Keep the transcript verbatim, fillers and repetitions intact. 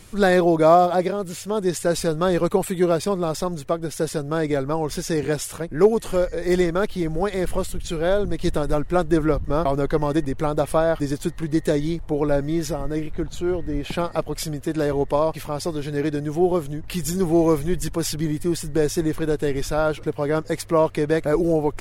de l'aérogare, agrandissement des stationnements et reconfiguration de l'ensemble du parc de stationnement également. On le sait, c'est restreint. L'autre euh, élément qui est moins infrastructurel, mais qui est en, dans le plan de développement, on a commandé des plans d'affaires, des études plus détaillées pour la mise en agriculture des champs à proximité de l'aéroport, qui fera en sorte de générer de nouveaux revenus. Qui dit nouveaux revenus, dit possibilité aussi de baisser les frais d'atterrissage. Le programme Explore Québec, euh, où on va